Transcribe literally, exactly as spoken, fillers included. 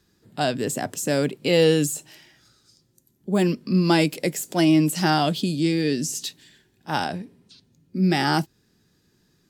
of this episode is when Mike explains how he used uh, math